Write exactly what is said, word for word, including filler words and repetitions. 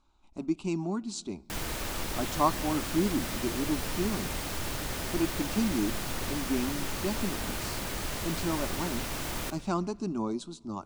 and became more distinct. I talked more freely to get rid of the feeling, but it continued and gained definiteness, until at length I found that the noise was not